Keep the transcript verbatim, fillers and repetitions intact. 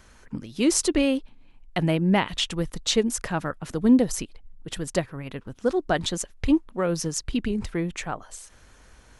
They used to be, and they matched with the chintz cover of the window seat, which was decorated with little bunches of pink roses peeping through trellis.